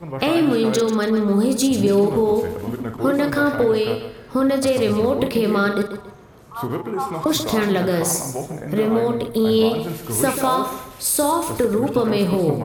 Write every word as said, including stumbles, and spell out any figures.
ऐं मुंहिंजो मन मोहिजी वियो हो। हुन खां पोइ हुन जे रिमोट खे मां ख़ुशि थियण लॻसि। रिमोट ईअं सफ़ा सॉफ्ट रूप में हो